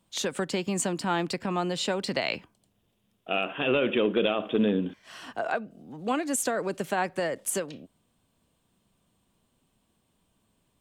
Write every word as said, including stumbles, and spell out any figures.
for taking some time to come on the show today. Uh, hello, Joe. Good afternoon. Uh, I wanted to start with the fact that... So